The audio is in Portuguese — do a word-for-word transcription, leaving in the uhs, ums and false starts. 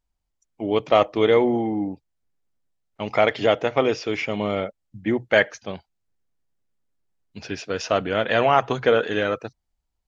O outro ator é o é um cara que já até faleceu, chama Bill Paxton. Não sei se você vai saber. Era um ator que era, ele era até